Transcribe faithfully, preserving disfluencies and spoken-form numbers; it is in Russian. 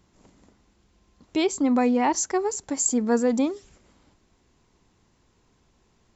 песня боярского спасибо за день